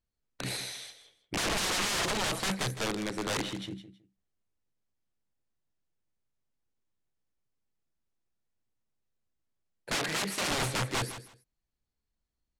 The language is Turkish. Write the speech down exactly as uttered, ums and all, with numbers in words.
Ama masraf gösterdim mesela iş için. Kanka hepsi masraf gösterdim.